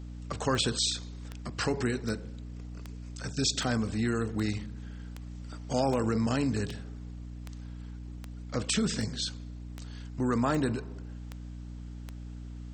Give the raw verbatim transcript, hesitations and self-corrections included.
Of course, it's appropriate that at this time of year we all are reminded of two things. We're reminded